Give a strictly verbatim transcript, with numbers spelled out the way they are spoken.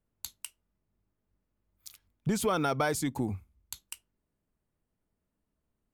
This one na bicycle.